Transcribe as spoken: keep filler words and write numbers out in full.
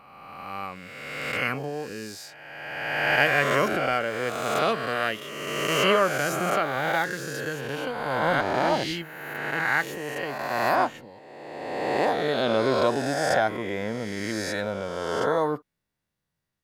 Um, Campbell is... I, I joked about it with Dub, like, is he our best inside linebacker since Des Bishop? He actually takes another double-digit tackle game. I mean, he was in another